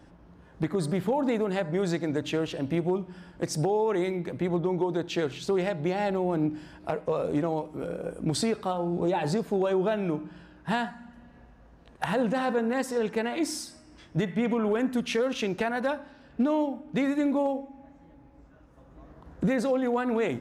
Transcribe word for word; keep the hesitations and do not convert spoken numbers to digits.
Because before they don't have music in the church, and people, it's boring, and people don't go to church. So you have piano and uh, you know uh, موسيقى ويعزفوا ويغنوا. ها؟ هل ذهب الناس إلى الكنائس? Did people went to church in Canada? No, they didn't go. There's only one way.